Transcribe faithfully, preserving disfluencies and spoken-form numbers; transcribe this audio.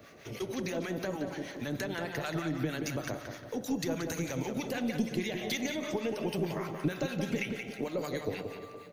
oku diamenta bo nantanga kala no bena tibaka oku diamenta kigama oku tandi du keria kenya me konenta ko to ma nantandi du peri wala wage ko